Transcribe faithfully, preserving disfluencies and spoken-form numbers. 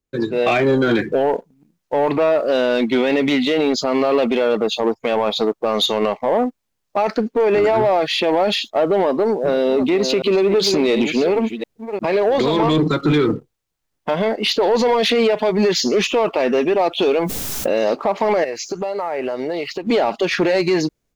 İşte Aynen öyle. o orada e, güvenebileceğin insanlarla bir arada çalışmaya başladıktan sonra falan artık böyle Hı hı. yavaş yavaş adım adım e, geri çekilebilirsin diye düşünüyorum. Hani o Doğru zaman doğru katılıyorum. aha, işte o zaman şey yapabilirsin. Üç dört ayda bir atıyorum e, kafana esti ben ailemle işte bir hafta şuraya gez